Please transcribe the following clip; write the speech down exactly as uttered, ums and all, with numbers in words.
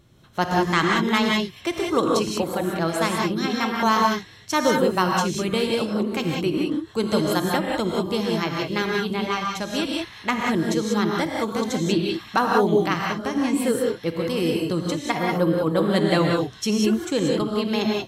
Vào tháng tám năm nay, kết thúc lộ trình cổ phần kéo dài đúng hai năm qua. Trao đổi với báo chí mới đây, ông Nguyễn Cảnh Tĩnh, quyền tổng giám đốc Tổng công ty Hàng hải Việt Nam Vinalines cho biết đang khẩn trương hoàn tất công tác chuẩn bị, bao gồm cả công tác nhân sự để có thể tổ chức đại hội đồng cổ đông lần đầu, chính thức chuyển công ty mẹ